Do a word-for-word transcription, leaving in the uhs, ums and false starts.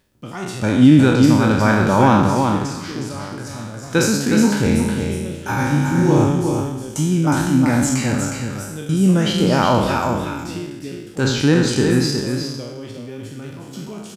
Bei ihm wird es noch eine Weile dauern. Das ist für ihn okay. Aber die Uhr, die macht ihn ganz kirre. Die möchte er auch. Das Schlimmste ist,